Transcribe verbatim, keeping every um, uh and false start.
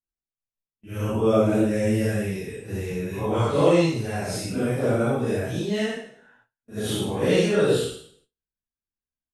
Yo no puedo hablarle a ella de, de, de cómo estoy, nada, simplemente hablamos de la niña, de su colegio, de su